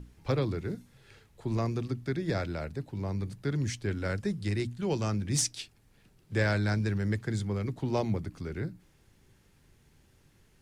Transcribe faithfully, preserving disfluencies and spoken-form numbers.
paraları kullandırdıkları yerlerde, kullandırdıkları müşterilerde gerekli olan risk değerlendirme mekanizmalarını kullanmadıkları